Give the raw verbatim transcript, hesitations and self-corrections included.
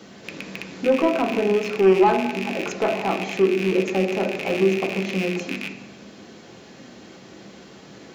Local companies who want expert help should be excited at this opportunity.